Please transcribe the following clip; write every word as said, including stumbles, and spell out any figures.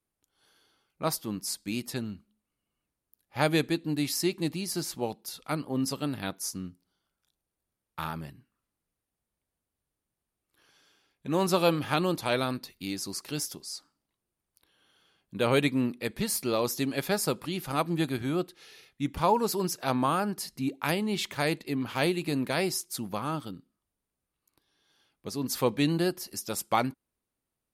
Lasst uns beten. Herr, wir bitten dich, segne dieses Wort an unseren Herzen. Amen. In unserem Herrn und Heiland Jesus Christus. In der heutigen Epistel aus dem Epheserbrief haben wir gehört, wie Paulus uns ermahnt, die Einigkeit im Heiligen Geist zu wahren. Was uns verbindet, ist das Band